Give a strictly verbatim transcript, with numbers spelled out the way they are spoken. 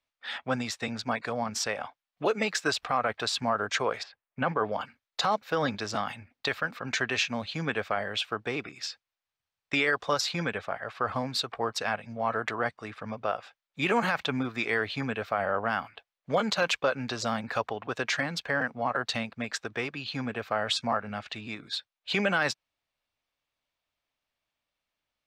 when these things might go on sale. What makes this product a smarter choice? Number one. Top filling design, different from traditional humidifiers for babies. The AirPlus humidifier for home supports adding water directly from above. You don't have to move the air humidifier around. One-touch button design coupled with a transparent water tank makes the baby humidifier smart enough to use. Humanized